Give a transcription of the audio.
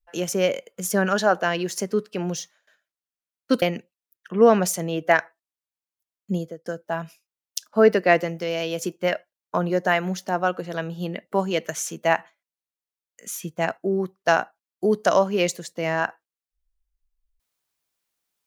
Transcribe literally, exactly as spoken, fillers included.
ja se, se on osaltaan just se tutkimus luomassa niitä, niitä tota, hoitokäytäntöjä ja sitten on jotain mustaa valkoisella, mihin pohjata sitä, sitä uutta, uutta ohjeistusta ja